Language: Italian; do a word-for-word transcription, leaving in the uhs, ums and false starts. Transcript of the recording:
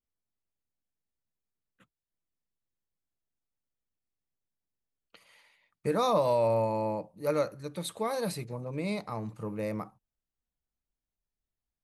Però, allora, la tua squadra secondo me ha un problema.